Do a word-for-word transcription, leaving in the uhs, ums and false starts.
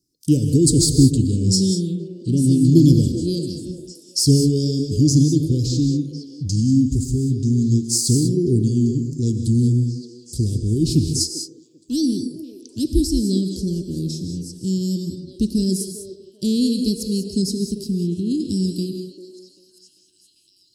Yeah, ghosts are spooky, guys. No. You don't want none of that. Yeah. So um, here's another question. Do you prefer doing it solo or do you like doing collaborations? I, I personally love collaborations um, because A, it gets me closer with the community. Uh, get,